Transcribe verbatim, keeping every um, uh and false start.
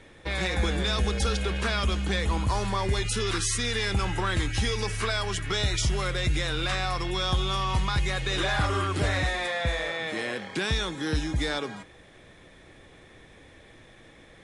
But never touch the powder pack. I'm on my way to the city and I'm bringing killer flowers back. Swear they get louder. Well, um, I got that louder pack. Yeah, damn, girl, you got a